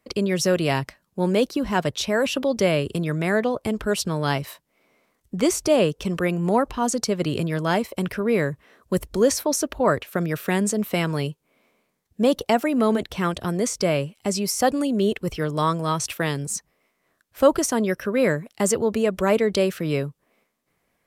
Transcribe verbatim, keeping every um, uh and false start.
in your zodiac will make you have a cherishable day in your marital and personal life. This day can bring more positivity in your life and career with blissful support from your friends and family. Make every moment count on this day as you suddenly meet with your long-lost friends. Focus on your career as it will be a brighter day for you.